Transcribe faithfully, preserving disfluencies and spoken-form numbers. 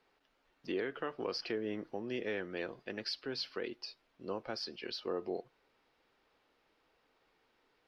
The aircraft was carrying only airmail and express freight; no passengers were aboard.